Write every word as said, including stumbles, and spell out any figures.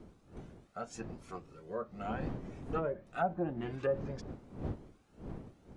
That's it in front of the work now. Now, I've got an indexing